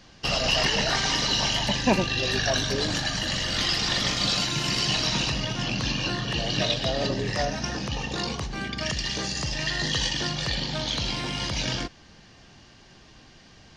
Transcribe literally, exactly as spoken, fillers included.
Lebih samping. Cara-cara lebihan.